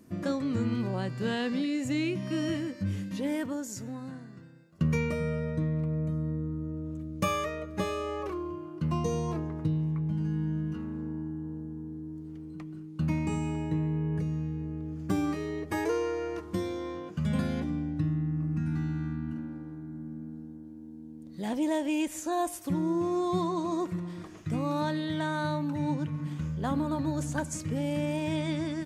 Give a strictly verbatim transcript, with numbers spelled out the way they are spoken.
Comme moi de musique, j'ai besoin. La vie, la vie, ça se trouve dans l'amour. L'amour, l'amour, ça se fait.